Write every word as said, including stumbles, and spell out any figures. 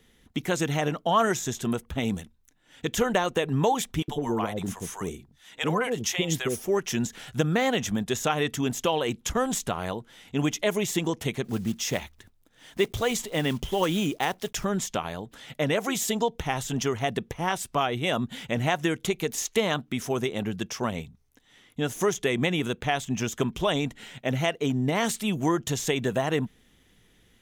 because it had an honor system of payment. It turned out that most people were riding for free. In order to change their fortunes, the management decided to install a turnstile in which every single ticket would be checked. They placed an employee at the turnstile, and every single passenger had to pass by him and have their ticket stamped before they entered the train. You know, the first day, many of the passengers complained and had a nasty word to say to that employee.